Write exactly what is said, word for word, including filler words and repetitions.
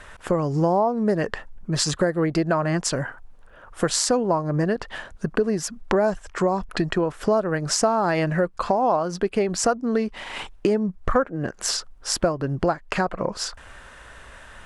For a long minute, Missus Gregory did not answer. For so long a minute that Billy's breath dropped into a fluttering sigh, and her cause became suddenly impertinence, spelled in black capitals.